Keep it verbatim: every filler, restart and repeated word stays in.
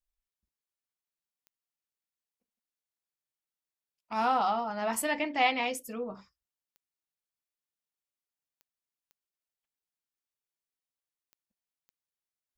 اه اه، انا بحسبك انت يعني عايز تروح.